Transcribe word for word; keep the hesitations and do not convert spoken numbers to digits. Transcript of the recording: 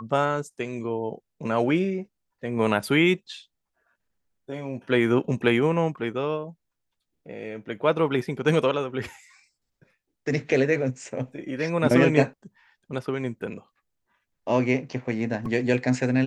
Advance, tengo una Wii, tengo una Switch, tengo un Play, do, un Play uno, un Play dos, eh, un Play cuatro, Play cinco, tengo todas las de Play. Tenés caleta de consola. Y tengo una, no Super Ni- una Super Nintendo. Oh, qué, qué joyita. Yo, yo alcancé a tener